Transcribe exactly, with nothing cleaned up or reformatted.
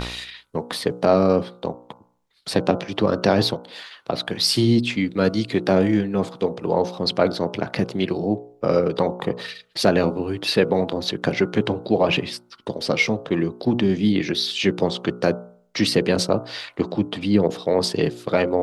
Donc, c'est pas, donc, c'est pas plutôt intéressant. Parce que si tu m'as dit que tu as eu une offre d'emploi en France, par exemple, à quatre mille euros, euh, donc euh, salaire brut, c'est bon, dans ce cas, je peux t'encourager, tout en sachant que le coût de vie, et je, je pense que t'as, tu sais bien ça, le coût de vie en France est vraiment